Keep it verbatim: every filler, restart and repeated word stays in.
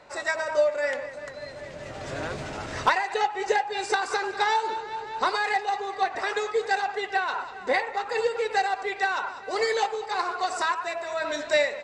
से ज्यादा दौड़ रहे। अरे जो बीजेपी शासनकाल हमारे लोगों को ढांडू की तरह पीटा, भेड़ बकरियों की तरह पीटा, उन्हीं लोगों का हमको साथ देते हुए मिलते।